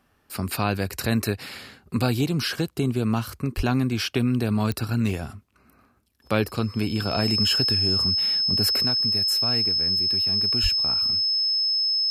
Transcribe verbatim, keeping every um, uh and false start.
vom Pfahlwerk trennte. Bei jedem Schritt, den wir machten, klangen die Stimmen der Meuterer näher. Bald konnten wir ihre eiligen Schritte hören und das Knacken der Zweige, wenn sie durch ein Gebüsch brachen.